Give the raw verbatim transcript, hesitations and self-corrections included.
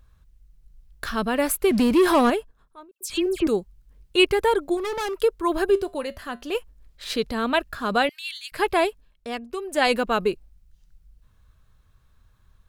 খাবার আসতে দেরি হওয়ায় আমি চিন্তিত। এটা তার গুণমানকে প্রভাবিত করে থাকলে সেটা আমার খাবার নিয়ে লেখাটায় একদম জায়গা পাবে।